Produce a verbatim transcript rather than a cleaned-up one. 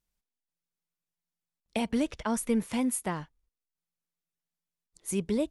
Er blickt aus dem Fenster. Sie blickt